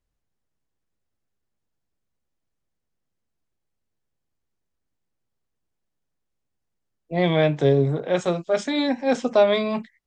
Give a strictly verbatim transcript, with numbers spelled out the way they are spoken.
No inventes, eso, pues sí, eso también.